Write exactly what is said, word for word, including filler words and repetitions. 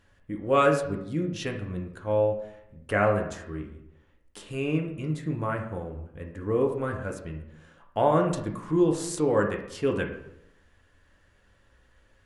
It was what you gentlemen call gallantry, came into my home and drove my husband on to the cruel sword that killed him.